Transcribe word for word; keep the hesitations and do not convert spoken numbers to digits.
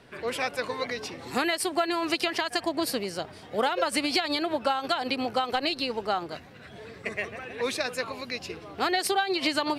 Ushatse kuvuga iki? None se ubwo niwumva icyo nshatse kugusubiza. Urambaza ibijyanye n'ubuganga, ndi muganga nigiye ubuganga. Ushatse kuvuga iki? None se urangijiza mu